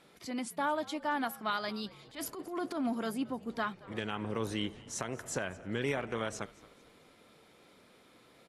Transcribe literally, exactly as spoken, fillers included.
Třiny stále čeká na schválení. Česku kvůli tomu hrozí pokuta. Kde nám hrozí sankce, miliardové sankce.